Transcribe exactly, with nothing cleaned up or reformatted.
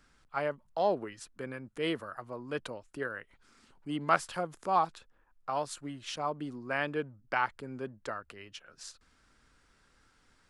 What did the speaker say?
I have always been in favor of a little theory. We must have thought, else we shall be landed back in the Dark Ages.